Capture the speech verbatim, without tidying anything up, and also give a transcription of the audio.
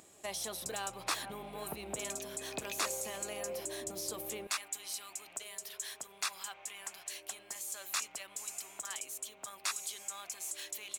Fecha os brabo no movimento, processo é lento, no sofrimento jogo dentro, no morro aprendo que nessa vida é muito mais que banco de notas. Feliz